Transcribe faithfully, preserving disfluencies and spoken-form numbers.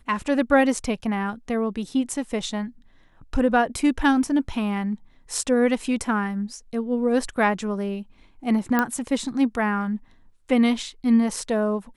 After the bread is taken out, there will be heat sufficient. Put about two pounds in a pan, stir it a few times. It will roast gradually, and if not sufficiently brown, finish in the stove